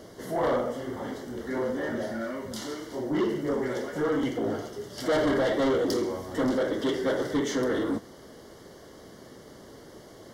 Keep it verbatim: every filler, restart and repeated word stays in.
Four of them, high school field games. A week ago, we had thirty people. Especially back then, when they got the picture and